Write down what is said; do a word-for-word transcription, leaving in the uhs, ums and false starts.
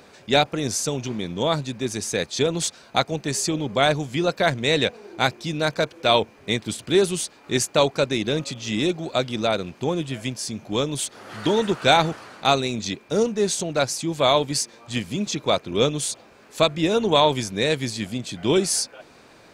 E a apreensão de um menor de dezessete anos aconteceu no bairro Vila Carmélia, aqui na capital. Entre os presos está o cadeirante Diego Aguilar Antônio, de vinte e cinco anos, dono do carro, além de Anderson da Silva Alves, de vinte e quatro anos, Fabiano Alves Neves, de vinte e dois,